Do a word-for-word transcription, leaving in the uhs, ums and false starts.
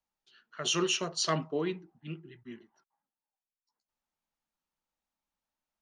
has also at some point been rebuilt.